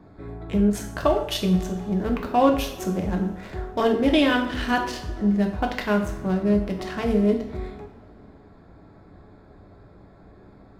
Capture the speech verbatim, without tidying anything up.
ins Coaching zu gehen und Coach zu werden. Und Miriam hat in dieser Podcast-Folge geteilt,